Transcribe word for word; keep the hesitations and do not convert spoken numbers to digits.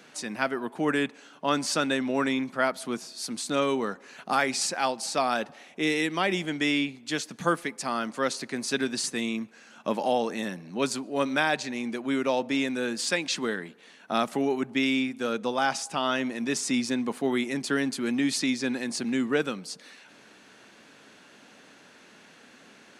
and have it recorded on Sunday morning, perhaps with some snow or ice outside. It might even be just the perfect time for us to consider this theme of all in. Was imagining that we would all be in the sanctuary uh, for what would be the, the last time in this season before we enter into a new season and some new rhythms.